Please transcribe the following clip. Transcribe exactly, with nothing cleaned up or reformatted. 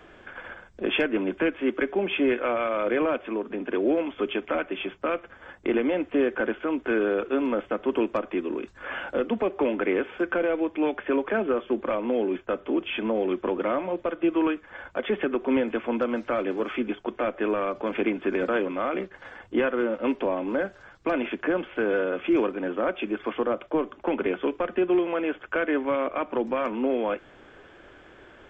și a demnității, precum și a relațiilor dintre om, societate și stat, elemente care sunt în statutul partidului. După congres care a avut loc, se lucrează asupra noului statut și noului program al partidului. Aceste documente fundamentale vor fi discutate la conferințele raionale, iar în toamnă planificăm să fie organizat și desfășurat congresul Partidului Umanist, care va aproba noua